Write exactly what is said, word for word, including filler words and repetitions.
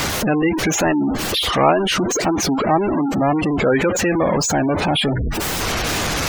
Er legte seinen Strahlenschutzanzug an und nahm den Geigerzähler aus seiner Tasche.